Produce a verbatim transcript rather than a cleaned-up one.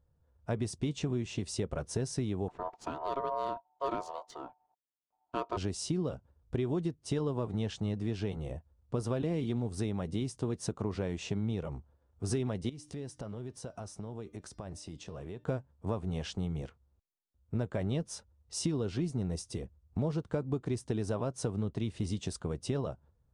обеспечивающий все процессы его функционирования и развития. Эта же сила приводит тело во внешнее движение, позволяя ему взаимодействовать с окружающим миром. Взаимодействие становится основой экспансии человека во внешний мир. Наконец, сила жизненности может как бы кристаллизоваться внутри физического тела,